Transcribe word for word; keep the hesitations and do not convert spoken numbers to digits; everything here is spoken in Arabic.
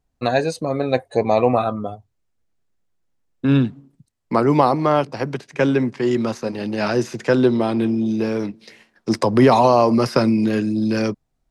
أنا عايز أسمع منك معلومة عامة. امم معلومة عامة تحب تتكلم في ايه مثلا؟ يعني عايز تتكلم عن ال- الطبيعة، مثلا